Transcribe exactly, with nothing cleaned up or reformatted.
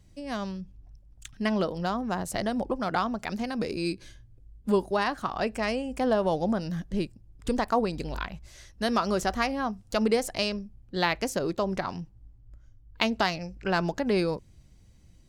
cái um, năng lượng đó, và sẽ đến một lúc nào đó mà cảm thấy nó bị vượt quá khỏi cái cái level của mình thì chúng ta có quyền dừng lại. Nên mọi người sẽ thấy không, trong bê đê ét em là cái sự tôn trọng, an toàn là một cái điều